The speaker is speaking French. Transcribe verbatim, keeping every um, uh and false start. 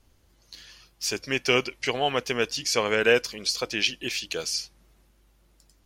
Cette méthode, purement mathématique se révèle être une stratégie efficace.